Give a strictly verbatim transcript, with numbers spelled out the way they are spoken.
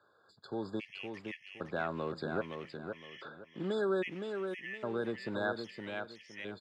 Tools, the tools, the downloads and downloads and downloads. You may read, you may read analytics and apps and apps.